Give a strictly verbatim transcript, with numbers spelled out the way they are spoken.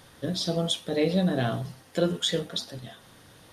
Segons parer general, traducció al castellà.